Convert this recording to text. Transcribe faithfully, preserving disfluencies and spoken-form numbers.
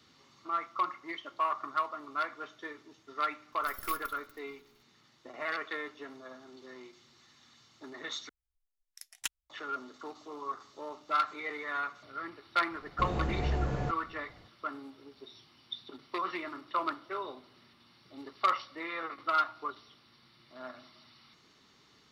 My contribution, apart from helping them out, was to was to write what I could about the the heritage and the and the, and the history and the folklore of that area. Around the time of the culmination of the project, when there was a symposium in Tomintoul, and the first day of that was uh,